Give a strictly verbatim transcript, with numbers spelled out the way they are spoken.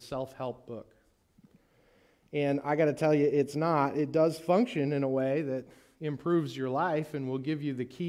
self-help book. And I got to tell you, it's not. It does function in a way that improves your life and will give you the key